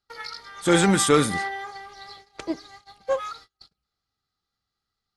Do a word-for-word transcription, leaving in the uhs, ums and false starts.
Sözümüz sözdür.